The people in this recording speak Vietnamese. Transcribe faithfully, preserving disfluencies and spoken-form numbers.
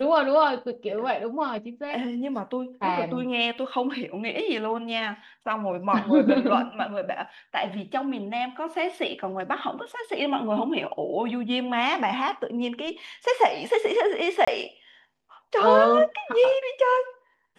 Đúng rồi, đúng rồi, kiểu kiểu vậy, đúng rồi, chính Ê, xác. nhưng mà tôi lúc mà À. tôi nghe tôi không hiểu nghĩa gì luôn nha, xong rồi mọi người bình luận, mọi người bảo tại vì trong miền Nam có xế xị còn ngoài Bắc không có xế xị, mọi người không hiểu. Ủa du duyên má bài hát tự nhiên cái xế xị xế xị xế xị xị, trời ơi Ừ. cái gì vậy trời.